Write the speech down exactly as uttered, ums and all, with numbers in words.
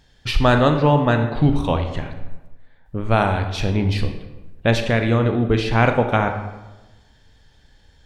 دشمنان را منکوب خواهی کرد. و چنین شد. لشکریان او به شرق و غرب